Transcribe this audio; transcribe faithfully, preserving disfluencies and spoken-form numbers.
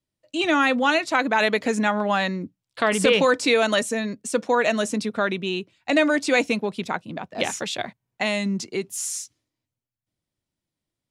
you know, I wanted to talk about it because number one, Cardi B. Support to and listen, support and listen to Cardi B. And number two, I think we'll keep talking about this. Yeah, for sure. And it's